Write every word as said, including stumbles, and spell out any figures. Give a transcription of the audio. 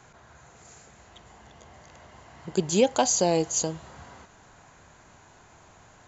где касается